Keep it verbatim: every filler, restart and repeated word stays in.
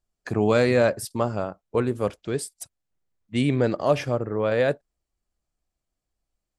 رواية اسمها أوليفر تويست. دي من أشهر الروايات.